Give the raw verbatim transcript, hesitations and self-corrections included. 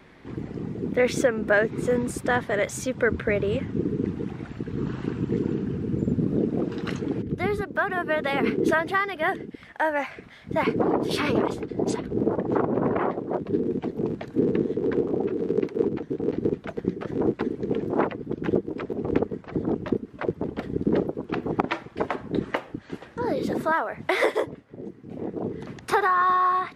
There's some boats and stuff, and it's super pretty. There's a boat over there, so I'm trying to go over there to show you guys. So. Oh, there's a flower. Ta-da!